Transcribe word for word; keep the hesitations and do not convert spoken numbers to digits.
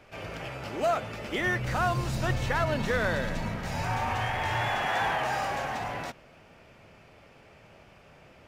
Look, here comes the challenger!